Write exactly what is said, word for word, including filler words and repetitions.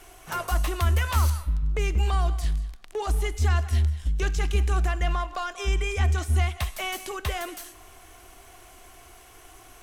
I bat him on them up. Big mouth, bossy chat. You check it out and them a born idiot. You say, hey to them.